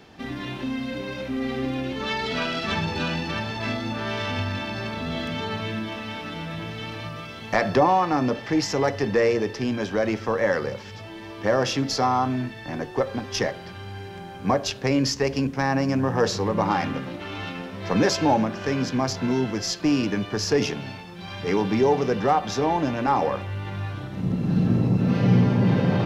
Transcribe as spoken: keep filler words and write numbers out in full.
At dawn on the pre-selected day, the team is ready for airlift. Parachutes on and equipment checked. Much painstaking planning and rehearsal are behind them. From this moment, things must move with speed and precision. They will be over the drop zone in an hour.